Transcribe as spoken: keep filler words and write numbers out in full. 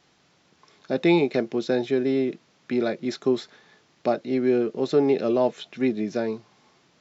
I think it can potentially be like East Coast but it will also need a lot of redesign